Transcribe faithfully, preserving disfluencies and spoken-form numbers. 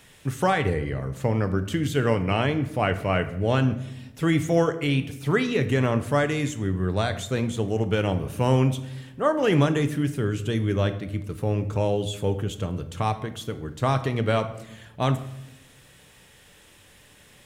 Friday, our phone number two oh nine, five five one, three four eight three. Again, on Fridays, we relax things a little bit on the phones. Normally, Monday through Thursday, we like to keep the phone calls focused on the topics that we're talking about. On